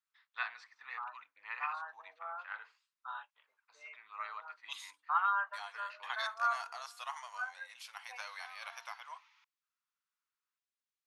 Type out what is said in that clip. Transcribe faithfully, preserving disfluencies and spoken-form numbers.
لأ ناس كتير هي بتقول إن هي ريحة ذكوري، فمش عارف حسيت إن رأي والدتي يعني شوية. حاجات أنا أنا الصراحة ما باميلش ناحيتها أوي، يعني هي ريحتها حلوة.